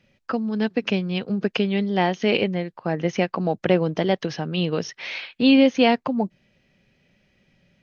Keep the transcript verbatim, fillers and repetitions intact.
como una pequeña, un pequeño enlace en el cual decía como pregúntale a tus amigos y decía como